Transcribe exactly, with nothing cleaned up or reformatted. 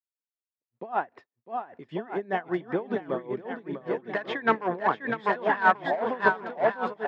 But but if you're in that rebuilding mode, that's your number one. That's your number one. You have all those